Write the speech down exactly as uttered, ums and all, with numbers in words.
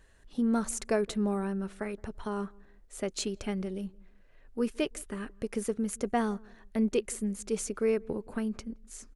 "He must go tomorrow, I'm afraid, Papa," said she tenderly. "We fixed that because of Mister Bell and Dixon's disagreeable acquaintance."